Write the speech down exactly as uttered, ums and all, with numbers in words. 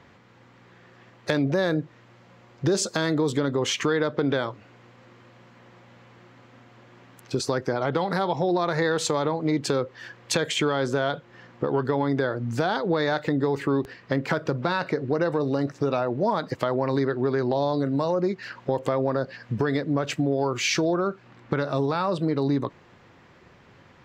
And then this angle is going to go straight up and down. Just like that. I don't have a whole lot of hair, so I don't need to texturize that, but we're going there. That way I can go through and cut the back at whatever length that I want. If I want to leave it really long and mullety, or if I want to bring it much more shorter, but it allows me to leave a